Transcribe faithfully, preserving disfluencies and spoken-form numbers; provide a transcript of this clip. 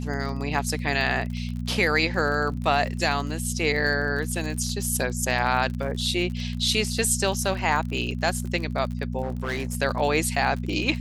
bathroom. We have to kind of carry her butt down the stairs, and it's just so sad. But she she's just still so happy. That's the thing about pit bull breeds. They're always happy.